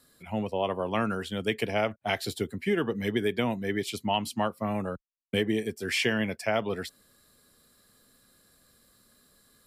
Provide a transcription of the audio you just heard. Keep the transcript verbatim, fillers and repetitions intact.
at home with a lot of our learners, you know, they could have access to a computer, but maybe they don't. Maybe it's just mom's smartphone, or maybe if they're sharing a tablet or something.